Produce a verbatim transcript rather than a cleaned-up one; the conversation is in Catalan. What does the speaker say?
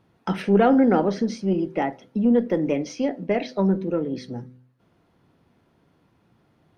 Aflorar una nova sensibilitat i una tendència vers el naturalisme.